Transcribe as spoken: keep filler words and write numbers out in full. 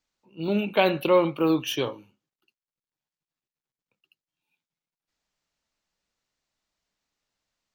nunca entró en producción.